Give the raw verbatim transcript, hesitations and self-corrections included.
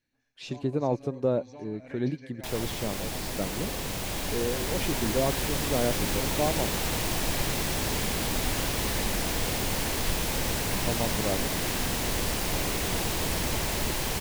şirketin altında e, kölelik gibi çalışacağım o sistemle. E, o şekilde aksiyonlu bir hayat yaşamak daha mantıklı. Tamamdır abi.